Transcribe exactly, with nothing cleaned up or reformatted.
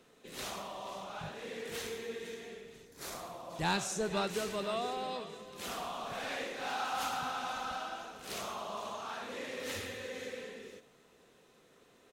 دست بالا بالا.